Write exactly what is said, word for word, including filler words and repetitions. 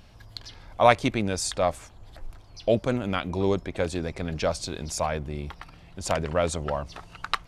I like keeping this stuff open and not glue it because they can adjust it inside the inside the reservoir.